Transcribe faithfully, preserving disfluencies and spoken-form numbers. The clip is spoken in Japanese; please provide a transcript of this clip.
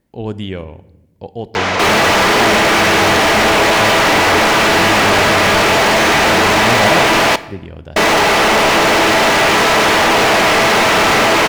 オーディオ、音。レディオだ。